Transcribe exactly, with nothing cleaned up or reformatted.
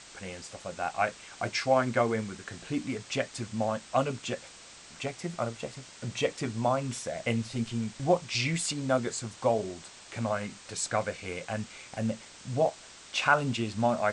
and stuff like that. I, I try and go in with a completely objective mind, unobjective, objective, unobjective, objective mindset, and thinking, what juicy nuggets of gold can I discover here, and and what challenges might I